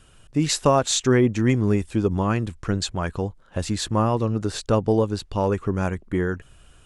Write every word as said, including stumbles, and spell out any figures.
These thoughts strayed dreamily through the mind of Prince Michael as he smiled under the stubble of his polychromatic beard.